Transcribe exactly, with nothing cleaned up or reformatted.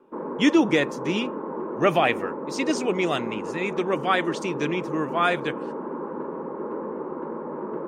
you do get the reviver. You see, this is what Milan needs. They need the revivers team. They need to revive their...